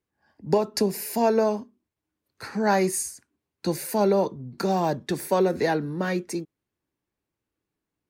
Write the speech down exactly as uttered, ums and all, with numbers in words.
but to follow Christ, to follow God, to follow the Almighty